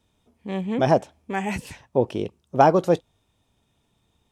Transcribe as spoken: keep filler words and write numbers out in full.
Uh-huh. Mehet? Mehet. Oké. Okay. Vágott vagy?